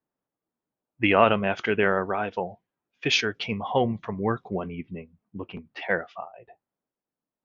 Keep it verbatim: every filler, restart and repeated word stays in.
The autumn after their arrival, Fisher came home from work one evening looking terrified.